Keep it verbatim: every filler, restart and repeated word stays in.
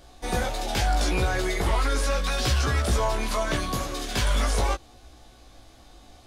Tonight we gonna set the streets on fire.